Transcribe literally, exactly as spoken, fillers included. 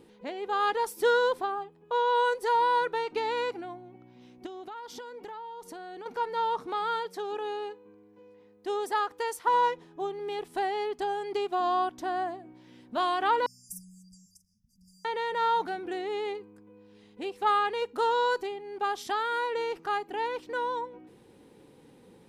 Hey, war das Zufall, unsere Begegnung? Du warst schon draußen und komm noch mal zurück. Du sagtest Hi und mir fehlten die Worte. War alles einen Augenblick. Ich war nicht gut in Wahrscheinlichkeit Rechnung.